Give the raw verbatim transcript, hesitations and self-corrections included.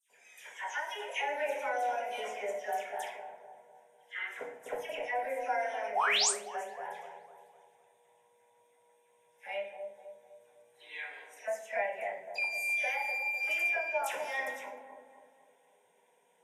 I think every Parlay is just that. I think every Parlay is just that. Right? Yeah. Let's try again. Set, please come up again.